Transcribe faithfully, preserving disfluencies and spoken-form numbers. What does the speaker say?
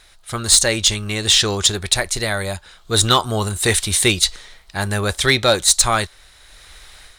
from the staging near the shore to the protected area was not more than fifty feet, and there were three boats tied.